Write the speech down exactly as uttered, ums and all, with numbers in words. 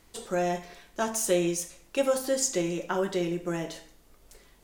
prayer that says, "Give us this day our daily bread."